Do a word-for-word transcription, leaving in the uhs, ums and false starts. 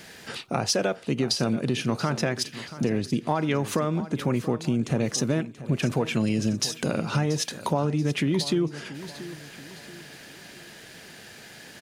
uh, setup. They give some additional context. There's the audio from the twenty fourteen TEDx event, which unfortunately isn't the highest quality that you're used to.